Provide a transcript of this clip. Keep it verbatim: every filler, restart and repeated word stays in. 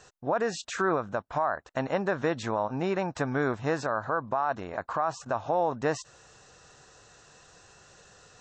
What is true of the part, an individual needing to move his or her body across the whole distance